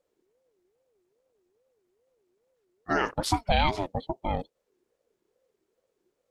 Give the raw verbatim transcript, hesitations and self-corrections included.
É, com certeza, com certeza.